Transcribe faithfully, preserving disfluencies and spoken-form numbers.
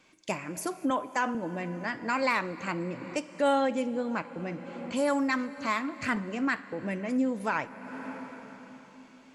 cảm xúc nội tâm của mình nó, nó làm thành những cái cơ trên gương mặt của mình. Theo năm tháng thành cái mặt của mình nó như vậy.